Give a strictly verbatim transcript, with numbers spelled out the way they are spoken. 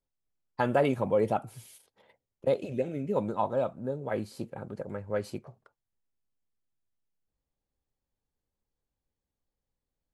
ชั้นใต้ดินของบริษัทและอีกเรื่องหนึ่งที่ผมนึกออกก็แบบเรื่องไวชิกอะครับรู้จักไหมไวชิก